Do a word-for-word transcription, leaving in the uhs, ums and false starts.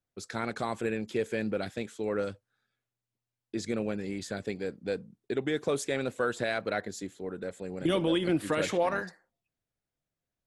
was kind of confident in Kiffin, but I think Florida is going to win the East. I think that that it'll be a close game in the first half, but I can see Florida definitely winning. You don't believe in Freshwater?